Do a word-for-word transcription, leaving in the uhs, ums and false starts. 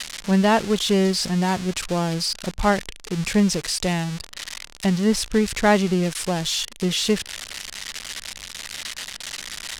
when that which is and that which was, apart, intrinsic stand, and this brief tragedy of flesh is shift